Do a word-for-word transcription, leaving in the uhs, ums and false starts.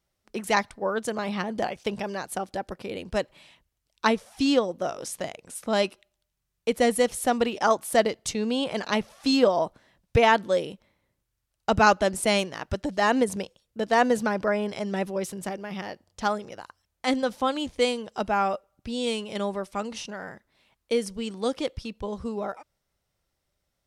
exact words in my head that I think I'm not self-deprecating, but I feel those things. Like, it's as if somebody else said it to me and I feel badly about them saying that. But the them is me. The them is my brain and my voice inside my head telling me that. And the funny thing about being an overfunctioner is we look at people who are